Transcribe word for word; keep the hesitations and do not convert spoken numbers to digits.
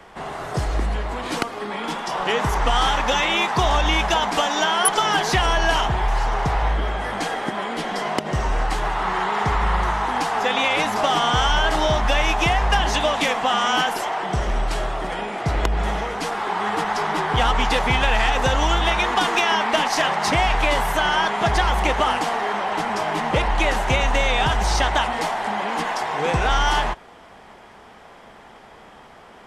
इस बार गई कोहली का बल्ला, माशाल्लाह। चलिए इस बार वो गई गेंद दर्शकों के पास। यहाँ पीछे फील्डर है जरूर, लेकिन बन गया दर्शक। छह के साथ पचास के बाद इक्कीस गेंदे अर्धशतक। विराट